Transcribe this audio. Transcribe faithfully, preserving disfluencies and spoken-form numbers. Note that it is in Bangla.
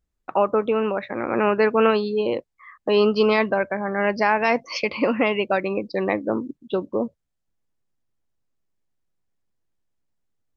অটো টিউন বসানো, মানে ওদের কোনো ইয়ে ইঞ্জিনিয়ার দরকার হয় না, ওরা যা গায় সেটাই মানে রেকর্ডিং এর জন্য একদম যোগ্য।